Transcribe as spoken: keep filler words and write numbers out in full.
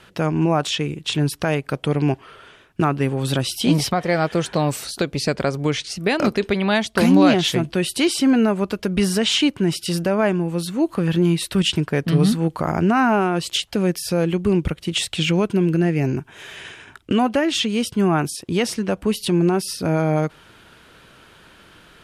Это младший член стаи, которому надо его взрастить. Несмотря на то, что он в сто пятьдесят раз больше тебя, но ты понимаешь, что Конечно. Он младший. Конечно, то есть здесь именно вот эта беззащитность издаваемого звука, вернее, источника этого угу. звука, она считывается любым практически животным мгновенно. Но дальше есть нюанс. Если, допустим, у нас